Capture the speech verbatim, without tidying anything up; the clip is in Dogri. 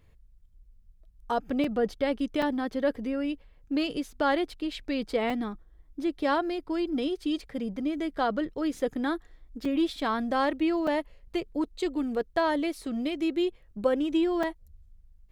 अपने बजटै गी ध्याना च रखदे होई, में इस बारे च किश बेचैन आं जे क्या में कोई नेही चीज खरीदने दे काबल होई सकनां जेह्ड़ी शानदार बी होऐ ते उच्च गुणवत्ता आह्‌ले सुन्ने दी बी बनी दी होऐ।